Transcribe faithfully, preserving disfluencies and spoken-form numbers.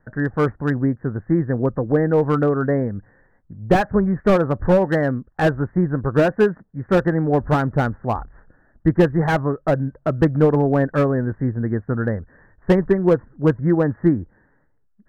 after your first three weeks of the season with the win over Notre Dame. That's when you start as a program, as the season progresses, you start getting more primetime slots because you have a, a, a big notable win early in the season against Notre Dame. Same thing with, with U N C.